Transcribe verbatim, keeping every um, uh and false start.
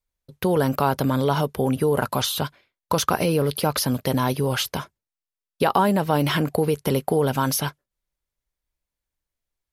tuulen kaataman lahopuun juurakossa, koska ei ollut jaksanut enää juosta. Ja aina vain hän kuvitteli kuulevansa: